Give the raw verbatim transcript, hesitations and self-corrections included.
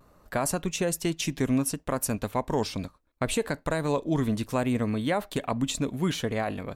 Отказ от участия четырнадцать процентов опрошенных. Вообще, как правило, уровень декларируемой явки обычно выше реального,